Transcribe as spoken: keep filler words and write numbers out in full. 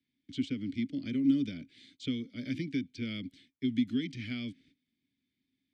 Six or seven people? I don't know that. So I, I think that uh, it would be great to have